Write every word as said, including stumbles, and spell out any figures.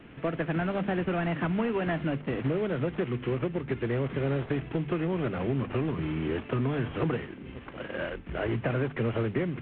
Deporte, Fernando González Urbaneja, muy buenas noches. Muy buenas noches, luctuoso, porque teníamos que ganar seis puntos y hemos ganado uno solo, y esto no es, hombre, eh, hay tardes que no salen bien.